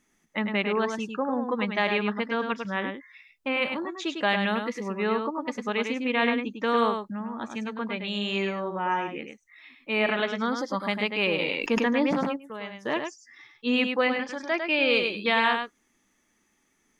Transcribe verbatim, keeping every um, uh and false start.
en Perú, así como un comentario más que todo personal. Eh, una chica, ¿no? Que se volvió como que se podría decir viral en TikTok, ¿no? Haciendo contenido, bailes, eh, relacionándose con gente que, que también son influencers. Y pues resulta que ya